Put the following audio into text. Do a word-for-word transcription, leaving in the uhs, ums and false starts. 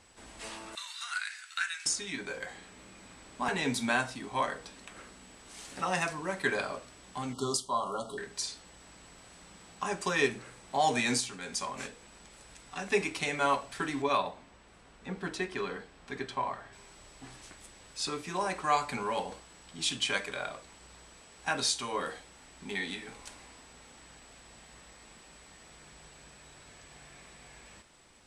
I didn't see you there. My name's Matthew Hart, and I have a record out on Ghostpaw Records. I played all the instruments on it. I think it came out pretty well, in particular, the guitar. So if you like rock and roll, you should check it out at a store near you.